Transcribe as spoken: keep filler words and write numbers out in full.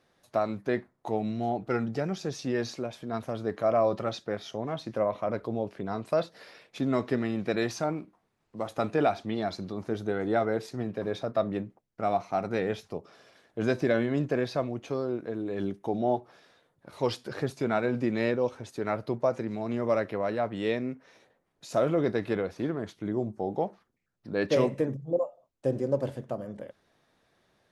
bastante como, pero ya no sé si es las finanzas de cara a otras personas y trabajar como finanzas, sino que me interesan bastante las mías, entonces debería ver si me interesa también trabajar de esto. Es decir, a mí me interesa mucho el, el- el cómo host- gestionar el dinero, gestionar tu patrimonio para que vaya bien. ¿Sabes lo que te quiero decir? ¿Me explico un poco? De Te, hecho, te entiendo, te entiendo perfectamente.